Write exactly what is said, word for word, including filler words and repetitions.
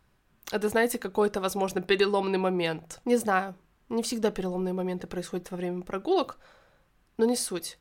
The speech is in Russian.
Это, знаете, какой-то, возможно, переломный момент. Не знаю, не всегда переломные моменты происходят во время прогулок, но не суть.